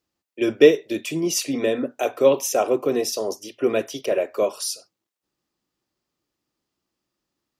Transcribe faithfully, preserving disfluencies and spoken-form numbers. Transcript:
Le bey de Tunis lui-même accorde sa reconnaissance diplomatique à la Corse.